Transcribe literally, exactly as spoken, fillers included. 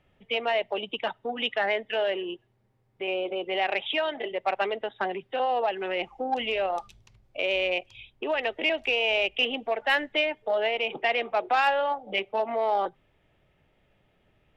el tema de políticas públicas dentro del, de, de, de la región, del departamento de San Cristóbal, nueve de julio. Eh, y bueno, creo que, que es importante poder estar empapado de cómo